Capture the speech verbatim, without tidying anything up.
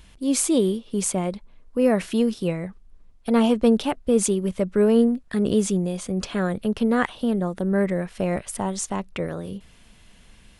You see, he said, we are few here, and I have been kept busy with the brewing uneasiness in town and cannot handle the murder affair satisfactorily.